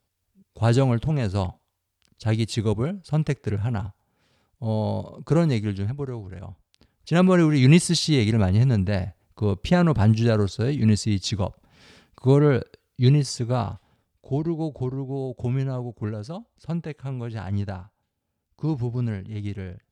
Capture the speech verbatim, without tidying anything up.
과정을 통해서 자기 직업을 선택들을 하나 어, 그런 얘기를 좀 해보려고 그래요. 지난번에 우리 유니스 씨 얘기를 많이 했는데 그 피아노 반주자로서의 유니스의 직업 그거를 유니스가 고르고 고르고 고민하고 골라서 선택한 것이 아니다. 그 부분을 얘기를